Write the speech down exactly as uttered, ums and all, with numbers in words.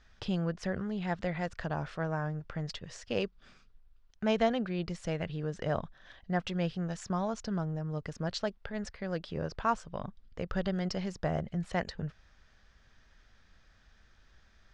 king would certainly have their heads cut off for allowing the prince to escape. They then agreed to say that he was ill, and after making the smallest among them look as much like Prince Curlicue as possible, they put him into his bed and sent to inform